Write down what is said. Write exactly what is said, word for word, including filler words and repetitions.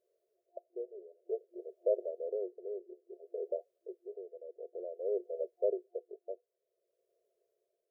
seni on tekkinud sarnane reegel eeljuhtimisega, et inimene peab olema eelnevalt varustatud.